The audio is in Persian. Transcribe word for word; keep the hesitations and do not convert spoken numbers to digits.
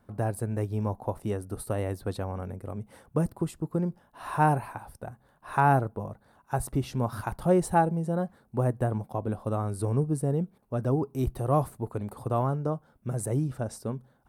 در زندگی ما کافی از دوستای عزیز و جوانان گرامی. باید کوشش بکنیم هر هفته، هر بار از پیش ما خطای سر میزنه، باید در مقابل خداوند زانو بزنیم و در او اعتراف بکنیم که خداوندا من ضعیف هستم،